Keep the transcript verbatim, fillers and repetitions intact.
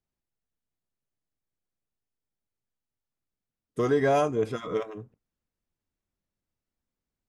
Tô ligado, eu já. Aham.